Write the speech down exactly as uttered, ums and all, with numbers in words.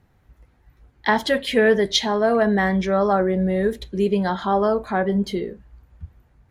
After cure the cello and mandrel are removed, leaving a hollow carbon tube.